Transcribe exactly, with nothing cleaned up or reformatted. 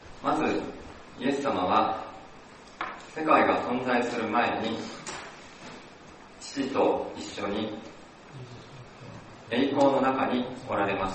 まずイエス様は世界が存在する前に父と一緒に栄光の中におられました。